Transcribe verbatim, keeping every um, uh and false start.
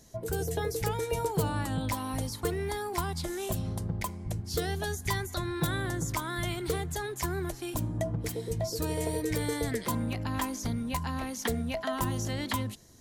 Goosebumps from your wild eyes when they're watching me. Shivers danced on my spine, head down to my feet. Swimming in your eyes, in your eyes, in your eyes, Egyptian.